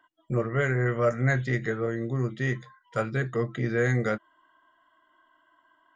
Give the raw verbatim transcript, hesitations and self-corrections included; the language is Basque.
Norbere barnetik edo ingurutik, taldeko kideengatik.